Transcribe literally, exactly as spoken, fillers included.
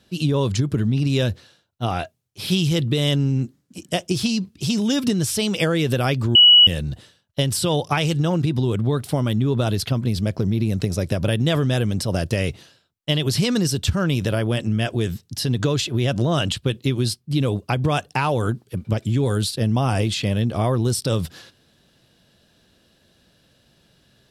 C E O of Jupiter Media. Uh, he had been he he lived in the same area that I grew up in. And so I had known people who had worked for him. I knew about his companies, Meckler Media and things like that, but I'd never met him until that day. And it was him and his attorney that I went and met with to negotiate. We had lunch, but it was, you know, I brought our, but yours and my, Shannon, our list of